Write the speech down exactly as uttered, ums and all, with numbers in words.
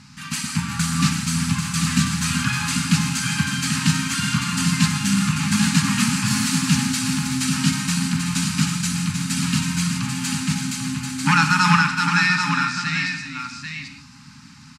Buenas tardes, buenas tardes, buenas seis.